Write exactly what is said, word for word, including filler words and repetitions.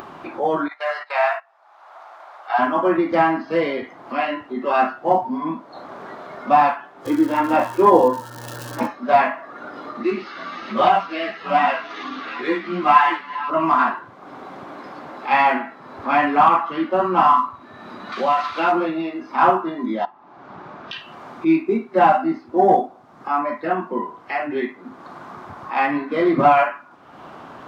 Before literature, uh, nobody can say when it was spoken, but it is understood that this verses was written by Brahma. And when Lord Chaitanya was traveling in South India, he picked up this book on a temple handwritten, and he delivered